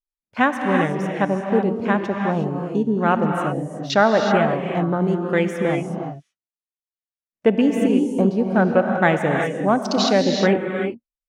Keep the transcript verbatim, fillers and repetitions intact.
Past winners have included Patrick Wayne, Eden Robinson, Charlotte Gill, and Monique Gray-Smith. The B C and Yukon Book Prizes wants to share the great